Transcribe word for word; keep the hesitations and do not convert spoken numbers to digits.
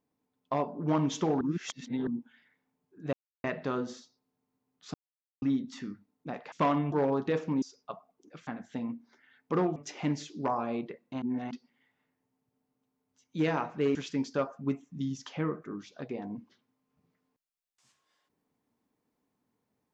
uh, one story that, that does lead to that kind of fun role. It definitely is a, a kind of thing, but a intense ride, and that, yeah, the interesting stuff with these characters again.